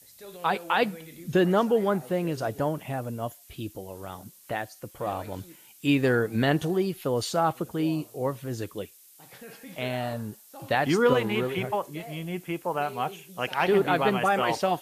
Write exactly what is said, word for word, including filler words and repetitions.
Still don't know I, what I, I'm going to do the number one thing is I don't have enough people around. That's the problem. Yeah, like either mentally, philosophically, or physically. And that's you really need really people. You, you need people that much. Like I Dude, can be I've by been myself. by myself